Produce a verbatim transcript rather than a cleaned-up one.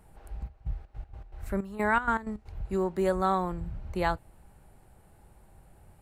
From here on, you will be alone, the alchemist